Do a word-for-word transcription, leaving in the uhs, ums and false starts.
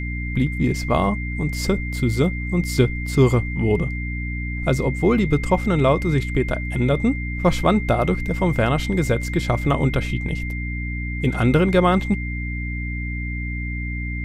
blieb wie es war und S zu S und S zu R wurde. Also obwohl die betroffenen Laute sich später änderten, verschwand dadurch der vom Werner'schen Gesetz geschaffene Unterschied nicht. In anderen germanischen